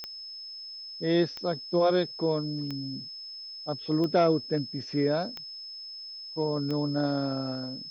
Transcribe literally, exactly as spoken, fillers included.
es actuar con absoluta autenticidad, con una